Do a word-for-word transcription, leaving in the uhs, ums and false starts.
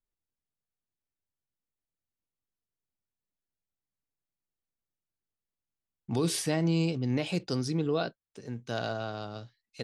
بص، يعني من ناحية تنظيم الوقت انت